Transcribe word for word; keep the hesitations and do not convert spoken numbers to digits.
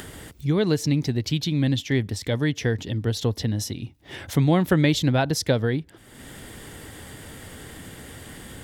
You're listening to the teaching ministry of Discovery Church in Bristol, Tennessee. For more information about Discovery,